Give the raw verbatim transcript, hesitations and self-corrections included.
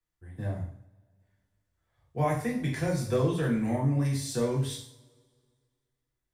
Yeah. Well, I think because those are normally so